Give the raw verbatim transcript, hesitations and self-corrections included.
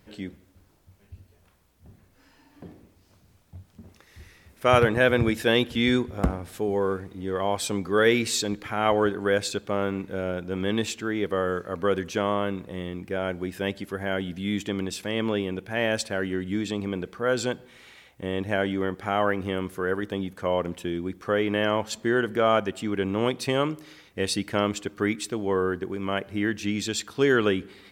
Thank you. Father in heaven, we thank you uh, for your awesome grace and power that rests upon uh, the ministry of our, our brother John. And God, we thank you for how you've used him and his family in the past, how you're using him in the present, and how you are empowering him for everything you've called him to. We pray now, Spirit of God, that you would anoint him as he comes to preach the word, that we might hear Jesus clearly